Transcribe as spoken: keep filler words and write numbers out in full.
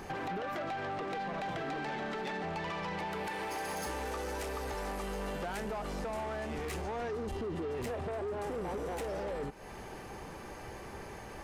Dan got signed. What is it?